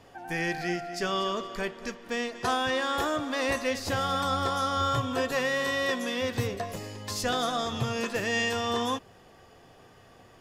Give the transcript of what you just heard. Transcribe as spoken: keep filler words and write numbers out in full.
तेरी चौखट पे आया मेरे शाम रे, मेरे शाम रे ओ